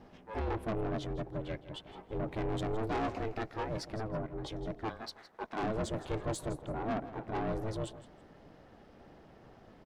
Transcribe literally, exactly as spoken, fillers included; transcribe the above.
de formulación de proyectos. Y lo que nos hemos dado cuenta acá es que la gobernación de cajas, a través de su equipo estructurador, a través de esos